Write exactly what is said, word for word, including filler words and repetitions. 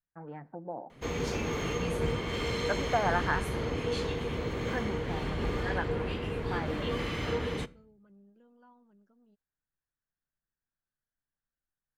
ทางเรียนเขาบอกแล้วพี่แต่ล่ะคะเพื่อนมีแฟนแล้วแบบไปเออมันเรื่องเล่ามันก็มี